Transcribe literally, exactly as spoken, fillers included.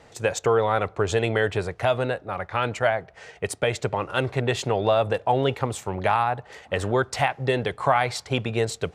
to that storyline of presenting marriage as a covenant, not a contract. It's based upon unconditional love that only comes from God. As we're tapped into Christ, He begins to